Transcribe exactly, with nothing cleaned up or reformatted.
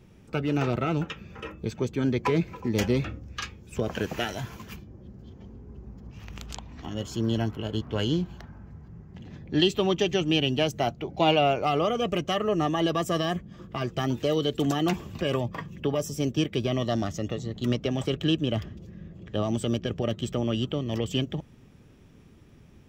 Está bien agarrado, es cuestión de que le dé su apretada. A ver si miran clarito ahí. Listo, muchachos, miren, ya está. Tú, a, la, a la hora de apretarlo, nada más le vas a dar al tanteo de tu mano, pero tú vas a sentir que ya no da más. Entonces aquí metemos el clip, mira. Le vamos a meter por aquí, está un hoyito, no lo siento.